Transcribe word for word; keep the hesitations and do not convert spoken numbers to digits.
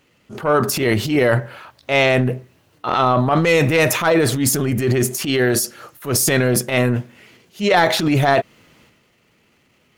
superb tier here. And um, my man Dan Titus recently did his tiers for Sinners, and he actually had